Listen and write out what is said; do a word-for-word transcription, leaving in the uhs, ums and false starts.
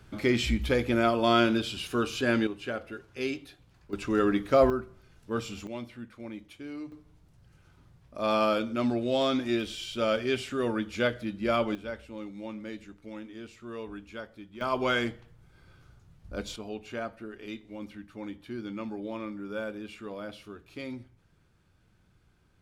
In case you take an outline, this is First Samuel chapter eight, which we already covered, verses one through twenty-two. Uh, number one is uh, Israel rejected Yahweh. There's actually one major point. Israel rejected Yahweh. That's the whole chapter, eight, one through twenty-two. The number one under that, Israel asked for a king.